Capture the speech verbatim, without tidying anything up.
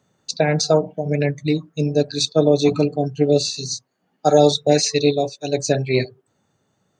stands out prominently in the Christological controversies aroused by Cyril of Alexandria.